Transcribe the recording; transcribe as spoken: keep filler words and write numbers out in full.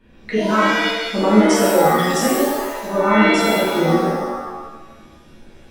København. Hvor mange mennesker bor på hospitalet, og hvor mange mennesker bor hjemme.